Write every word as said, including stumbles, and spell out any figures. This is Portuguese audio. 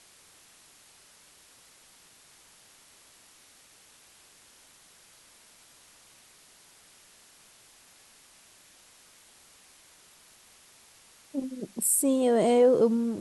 Sim, eu, eu,